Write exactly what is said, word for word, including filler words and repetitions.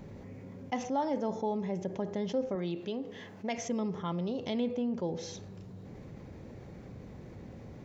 As long as the home has the potential for reaping maximum harmony, anything goes.